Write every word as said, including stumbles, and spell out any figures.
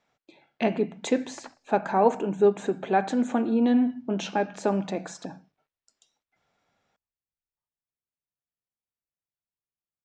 Er gibt Tipps, verkauft und wirbt für Platten von ihnen und schreibt Songtexte.